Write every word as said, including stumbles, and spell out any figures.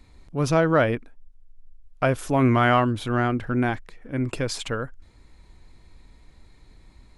Was I right? I flung my arms around her neck and kissed her.